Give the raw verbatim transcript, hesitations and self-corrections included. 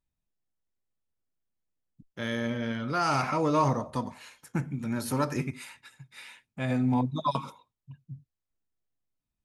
آه لا، احاول اهرب طبعا. ديناصورات ايه؟ آه، الموضوع